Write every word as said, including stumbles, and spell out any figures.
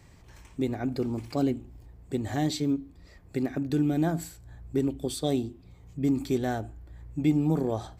بن عبد المطلب بن هاشم بن عبد المناف بن قصي بن كلاب بن مرة